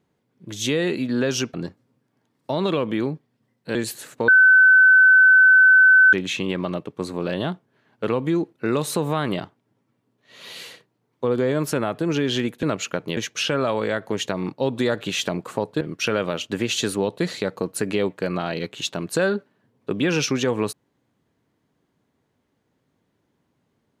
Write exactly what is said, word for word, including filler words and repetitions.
Gdzie leży pan? On robił, jest w jeżeli się nie ma na to pozwolenia, robił losowania. Polegające na tym, że jeżeli ktoś na przykład nie, ktoś przelał jakąś tam, od jakiejś tam kwoty, przelewasz dwieście złotych jako cegiełkę na jakiś tam cel, to bierzesz udział w losowaniu.